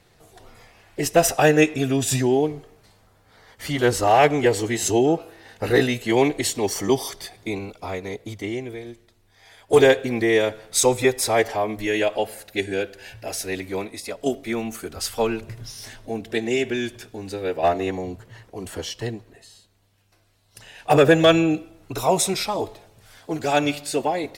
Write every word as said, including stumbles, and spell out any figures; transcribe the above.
Ist das eine Illusion? Viele sagen ja sowieso, Religion ist nur Flucht in eine Ideenwelt. Oder in der Sowjetzeit haben wir ja oft gehört, dass Religion ist ja Opium für das Volk und benebelt unsere Wahrnehmung und Verständnis. Aber wenn man draußen schaut und gar nicht so weit